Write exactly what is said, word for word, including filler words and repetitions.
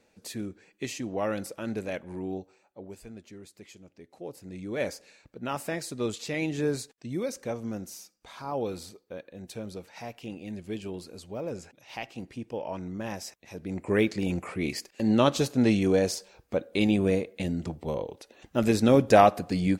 to issue warrants under that rule within the jurisdiction of their courts in the U S. But now, thanks to those changes, the U S government's powers uh, in terms of hacking individuals as well as hacking people en masse has been greatly increased. And not just in the U S, but anywhere in the world. Now, there's no doubt that the U